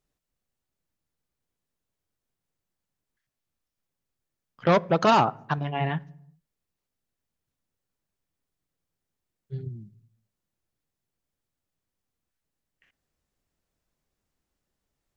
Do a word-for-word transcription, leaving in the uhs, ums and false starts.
ครบแล้วก็ทำยังไงนะอืม